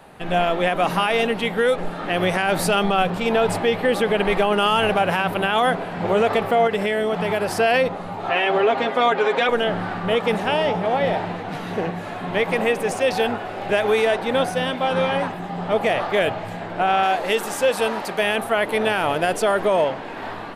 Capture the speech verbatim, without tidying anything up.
And uh, we have a high energy group, and we have some uh, keynote speakers who are going to be going on in about a half an hour. We're looking forward to hearing what they got to say, and we're looking forward to the governor making, hey, how are you? making his decision that we, uh, do you know Sam, by the way? Okay, good. Uh, his decision to ban fracking now, and that's our goal.